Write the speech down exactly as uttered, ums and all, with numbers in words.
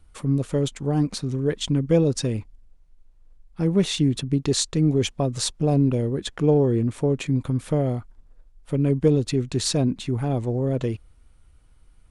from the first ranks of the rich nobility. I wish you to be distinguished by the splendour which glory and fortune confer, for nobility of descent you have already.